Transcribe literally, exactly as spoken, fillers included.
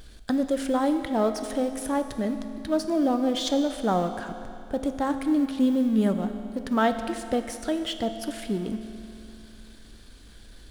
Under the flying clouds of her excitement, it was no longer a shallow flower cup, but a darkening gleaming mirror that might give back strange depths of feeling.